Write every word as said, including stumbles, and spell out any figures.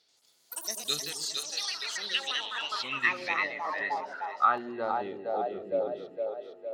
Dos decisiones son diferentes a la de otros.